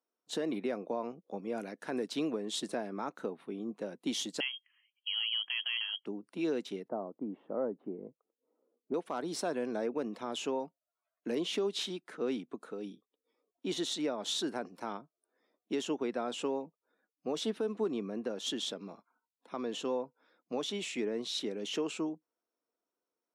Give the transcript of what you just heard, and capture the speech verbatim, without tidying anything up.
真理亮光，我们要来看的经文是在马可福音的第十章，读第二节到第十二节。有法利赛人来问他说，人休妻可以不可以？意思是要试探他。耶稣回答说，摩西吩咐你们的是什么？他们说，摩西许人写了休书，